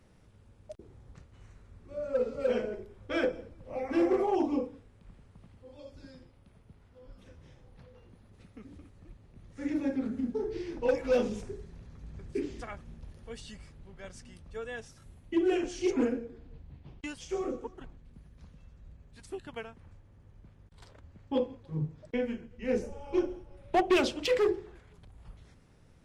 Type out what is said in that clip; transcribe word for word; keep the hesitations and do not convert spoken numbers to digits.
Hé, hé, neem me volgen! Wat is Vergeet lekker! Odkład! Tak, pościg bułgarski. Gdzie on jest? Ile lecimy? Jest szczur! Gdzie twoja kamera? O, tu, Kevin, jest! Pobierz, uciekaj!